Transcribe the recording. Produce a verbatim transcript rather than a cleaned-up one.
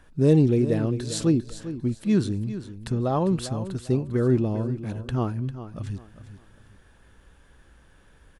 Then he lay down to sleep, refusing to allow himself to think very long at a time of his